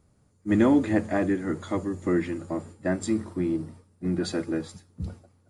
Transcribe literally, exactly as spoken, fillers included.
Minogue had added her cover version of "Dancing Queen" in the setlist.